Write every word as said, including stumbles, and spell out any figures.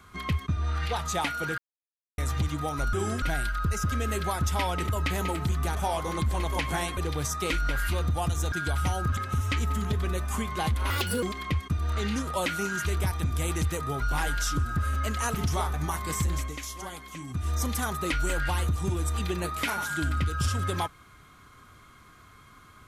Watch out for the when you wanna do bang. They scheming, they watch hard. In Alabama, we got hard on the corner of a bank. Better escape the flood waters up to your home. If you live in a creek like I do. In New Orleans, they got them gators that will bite you. And alley drop moccasins that strike you. Sometimes they wear white hoods, even the cops do. The truth in my